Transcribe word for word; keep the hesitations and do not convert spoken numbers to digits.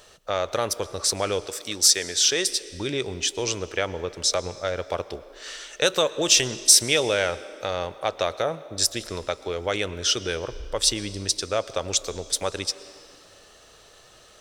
транспортных самолетов Ил семьдесят шесть были уничтожены прямо в этом самом аэропорту. Это очень смелая э, атака, действительно такой военный шедевр, по всей видимости, да, потому что, ну, посмотрите,